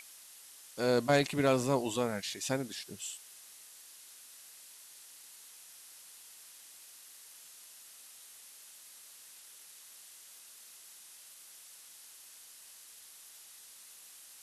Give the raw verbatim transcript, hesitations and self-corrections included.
Ee, belki biraz daha uzar her şey. Sen ne düşünüyorsun?